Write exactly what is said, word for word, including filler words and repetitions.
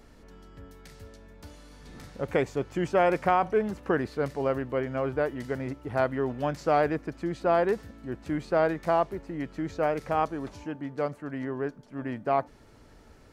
Okay, so two-sided comping is pretty simple. Everybody knows that. You're going to have your one-sided to two-sided, your two-sided copy to your two-sided copy, which should be done through the, through the doc.